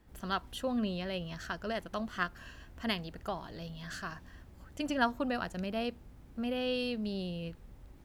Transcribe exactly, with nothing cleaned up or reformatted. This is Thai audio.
สำหรับช่วงนี้อะไรอย่างเงี้ยค่ะก็เลยอาจจะต้องพักแผนกนี้ไปก่อนอะไรอย่างเงี้ยค่ะจริงๆแล้วคุณเบลอาจจะไม่ได้ไม่ได้มี